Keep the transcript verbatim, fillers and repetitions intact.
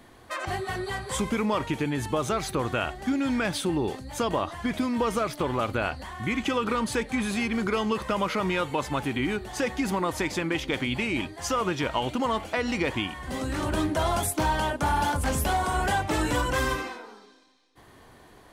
Supermarketiniz Bazar Store'da günün məhsulu. Sabah bütün Bazar Store'larda bir kilogram səkkiz yüz iyirmi qramlıq tamaşa miyad basmati düyü səkkiz manat səksən beş qəpik deyil, sadəcə altı manat əlli qəpik. Buyurun dostlar, Bazar Store'a buyurun.